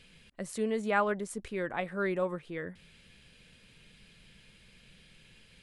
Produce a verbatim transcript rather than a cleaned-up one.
As soon as Yowler disappeared, I hurried over here.